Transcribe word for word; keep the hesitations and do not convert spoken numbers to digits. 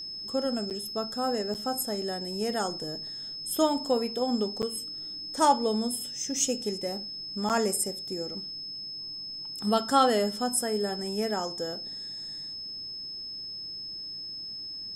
koronavirüs vaka ve vefat sayılarının yer aldığı son kovid on dokuz tablomuz şu şekilde, maalesef diyorum. Vaka ve vefat sayılarının yer aldığı